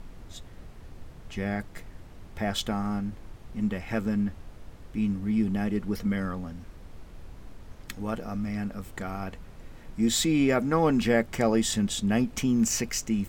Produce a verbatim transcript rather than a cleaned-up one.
Jack passed on into heaven, being reunited with Marilyn. What a man of God. You see, I've known Jack Kelly since nineteen sixty-three.